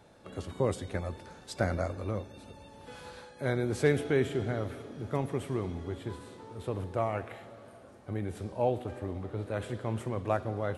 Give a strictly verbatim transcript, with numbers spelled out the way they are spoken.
because of course you cannot stand out alone. So. And in the same space you have the conference room, which is a sort of dark, I mean it's an altered room because it actually comes from a black and white